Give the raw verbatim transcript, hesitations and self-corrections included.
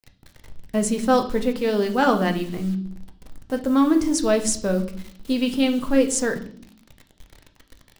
as he felt particularly well that evening. But the moment his wife spoke, he became quite certain.